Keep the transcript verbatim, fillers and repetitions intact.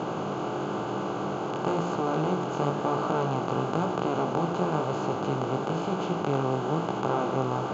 Тесла лекция по охране труда при работе на высоте, две тысячи первый год. Правила.